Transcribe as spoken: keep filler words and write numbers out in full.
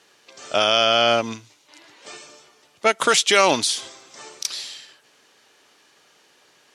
Um, about Chris Jones.